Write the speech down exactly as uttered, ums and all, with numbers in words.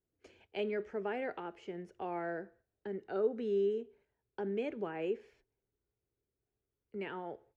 And your provider options are an O B, a midwife. Now,